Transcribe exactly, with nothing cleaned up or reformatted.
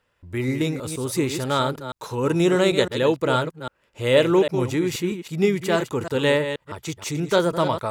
Building असोसिएशनांत खर निर्णय घेतल्या उपरांत हेर लोक म्हजेविशीं कितें विचार करतले हाची चिंता जाता म्हाका.